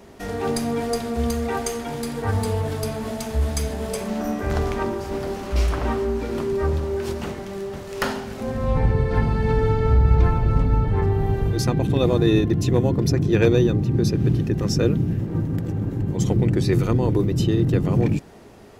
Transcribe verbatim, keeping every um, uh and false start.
C'est important d'avoir des, des petits moments comme ça qui réveillent un petit peu cette petite étincelle. On se rend compte que c'est vraiment un beau métier, qu'il y a vraiment du